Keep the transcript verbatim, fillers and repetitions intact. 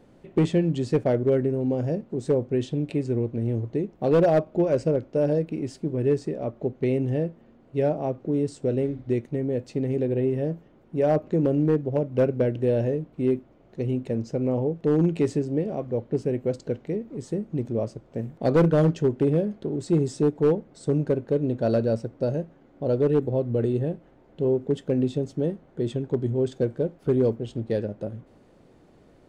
Patient जिसे fibroadenoma है उसे ऑपरेशन की ज़रूरत नहीं होती। अगर आपको ऐसा लगता है कि इसकी वजह से आपको पेन है या आपको ये स्वेलिंग देखने में अच्छी नहीं लग रही है या आपके मन में बहुत डर बैठ गया है कि ये कहीं कैंसर ना हो, तो उन केसेस में आप डॉक्टर से रिक्वेस्ट करके इसे निकलवा सकते हैं। अगर गांठ छोटी है तो उसी हिस्से को सुन कर कर निकाला जा सकता है, और अगर ये बहुत बड़ी है तो कुछ कंडीशंस में पेशेंट को बेहोश कर कर फिर ये ऑपरेशन किया जाता है।